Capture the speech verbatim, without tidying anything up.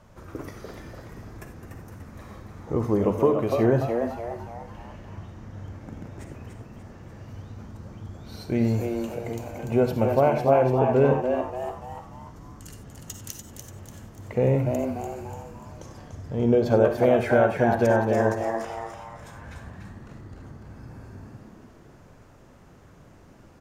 Hopefully it'll focus here. See, I can adjust my flashlight a little bit. Okay. And you notice how that fan shroud comes down there.